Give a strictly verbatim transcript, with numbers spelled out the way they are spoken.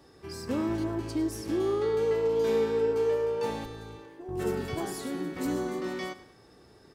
Solo Gesù, un passo in più.